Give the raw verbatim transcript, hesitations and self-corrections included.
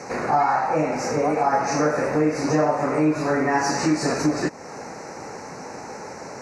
Uh, and they are terrific. Ladies and gentlemen, from Amesbury, Massachusetts, Mister